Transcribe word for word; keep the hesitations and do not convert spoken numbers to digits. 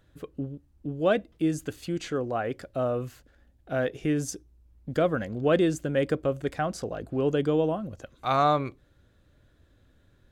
What is the future like of uh, his governing? What is the makeup of the council like? Will they go along with him? Um,